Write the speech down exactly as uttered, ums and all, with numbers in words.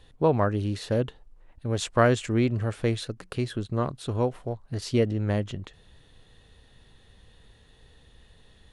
"Well, Marty," he said, and was surprised to read in her face that the case was not so hopeful as he had imagined.